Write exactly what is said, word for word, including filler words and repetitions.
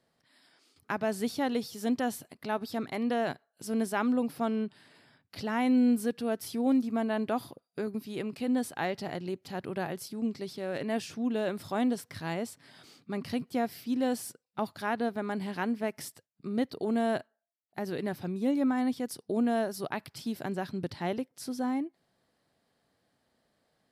Aber sicherlich sind das, glaube ich, am Ende so eine Sammlung von kleinen Situationen, die man dann doch irgendwie im Kindesalter erlebt hat oder als Jugendliche in der Schule, im Freundeskreis. Man kriegt ja vieles, auch gerade wenn man heranwächst, mit, ohne, also in der Familie meine ich jetzt, ohne so aktiv an Sachen beteiligt zu sein.